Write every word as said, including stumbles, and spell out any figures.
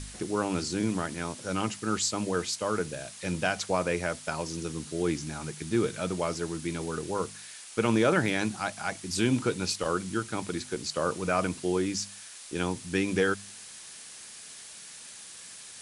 that we're on a Zoom right now, an entrepreneur somewhere started that. And that's why they have thousands of employees now that could do it. Otherwise, there would be nowhere to work. But on the other hand, I, I, Zoom couldn't have started, your companies couldn't start without employees, you know, being there.